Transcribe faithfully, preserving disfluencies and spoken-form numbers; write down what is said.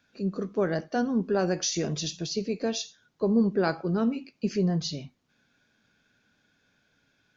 que incorpora tant un pla d'accions específiques com un pla econòmic i financer.